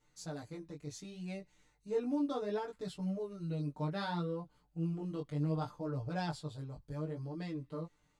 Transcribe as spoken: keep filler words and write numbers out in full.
a la gente que sigue, y el mundo del arte es un mundo enconado, un mundo que no bajó los brazos en los peores momentos,